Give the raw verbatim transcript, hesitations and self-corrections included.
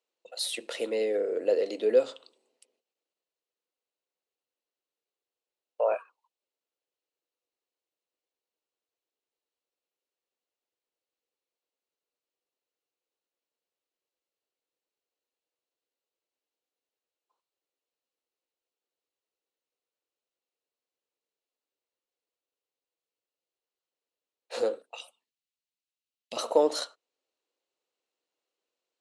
Supprimer, heu, la les deux leurs? Ouais. Par contre